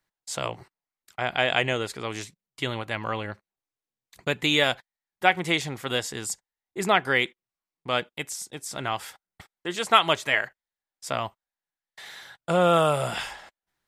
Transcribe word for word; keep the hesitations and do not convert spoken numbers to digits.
So I, I, I know this because I was just dealing with them earlier. But the uh, documentation for this is is not great, but it's it's enough. There's just not much there. So, uh,